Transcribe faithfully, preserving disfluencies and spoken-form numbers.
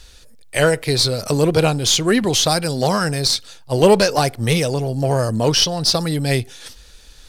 Eric is a, a little bit on the cerebral side, and Lauren is a little bit like me, a little more emotional. And some of you may